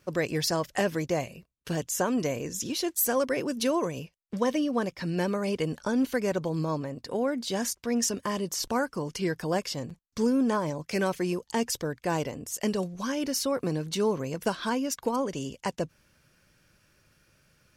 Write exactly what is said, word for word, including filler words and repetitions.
Celebrate yourself every day, but some days you should celebrate with jewelry. Whether you want to commemorate an unforgettable moment or just bring some added sparkle to your collection, Blue Nile can offer you expert guidance and a wide assortment of jewelry of the highest quality at the